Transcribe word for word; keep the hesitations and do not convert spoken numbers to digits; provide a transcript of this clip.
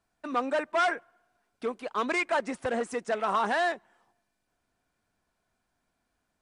मंगल पर, क्योंकि अमेरिका जिस तरह से चल रहा है